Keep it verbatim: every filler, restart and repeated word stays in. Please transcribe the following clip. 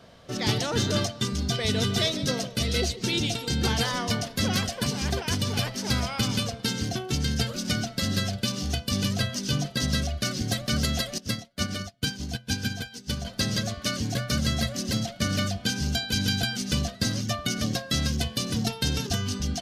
Canoso, pero tengo el espíritu parado.